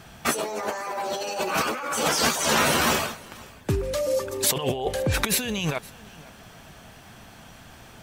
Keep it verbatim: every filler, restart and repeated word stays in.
その後複数人が